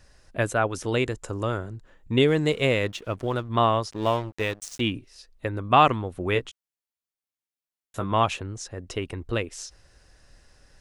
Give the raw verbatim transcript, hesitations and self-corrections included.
as I was later to learn, nearing the edge of one of Mars' long-dead seas, in the bottom of which the Martians had taken place.